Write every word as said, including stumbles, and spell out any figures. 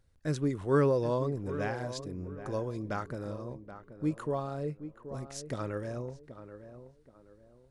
As we whirl along in the vast and glowing bacchanal, we cry like Sganarelle.